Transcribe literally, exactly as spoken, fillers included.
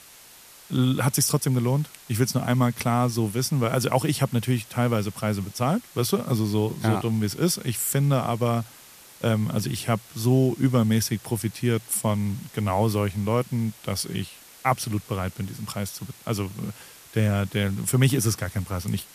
hat es sich trotzdem gelohnt? Ich will es nur einmal klar so wissen, weil also auch ich habe natürlich teilweise Preise bezahlt, weißt du, also so, so ja. dumm wie es ist. Ich finde aber, ähm, also ich habe so übermäßig profitiert von genau solchen Leuten, dass ich absolut bereit bin, diesen Preis zu bezahlen. Also der, der, für mich ist es gar kein Preis und ich